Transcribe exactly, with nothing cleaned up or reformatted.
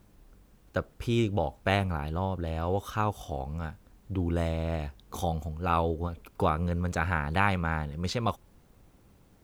แต่พี่บอกแป้งหลายรอบแล้วว่าข้าวของอ่ะดูแลของของเรากว่าเงินมันจะหาได้มาเนี่ยไม่ใช่มา